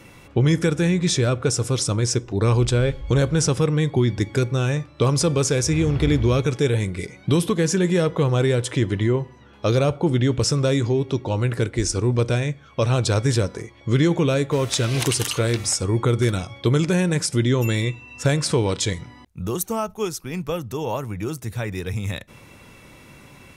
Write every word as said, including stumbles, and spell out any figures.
उम्मीद करते हैं कि शिहाब का सफर समय से पूरा हो जाए, उन्हें अपने सफर में कोई दिक्कत ना आए। तो हम सब बस ऐसे ही उनके लिए दुआ करते रहेंगे। दोस्तों, कैसी लगी आपको हमारी आज की वीडियो? अगर आपको वीडियो पसंद आई हो तो कमेंट करके जरूर बताएं, और हाँ, जाते जाते वीडियो को लाइक और चैनल को सब्सक्राइब जरूर कर देना। तो मिलते हैं नेक्स्ट वीडियो में। Thanks for watching. दोस्तों, आपको स्क्रीन पर दो और वीडियोस दिखाई दे रही हैं।